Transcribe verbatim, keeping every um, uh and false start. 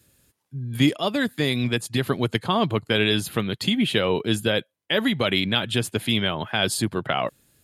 The other thing that's different with the comic book that it is from the T V show is that everybody, not just the female, has superpower.